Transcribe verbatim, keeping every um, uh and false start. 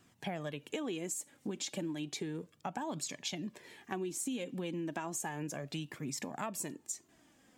paralytic ileus, which can lead to a bowel obstruction. And we see it when the bowel sounds are decreased or absent.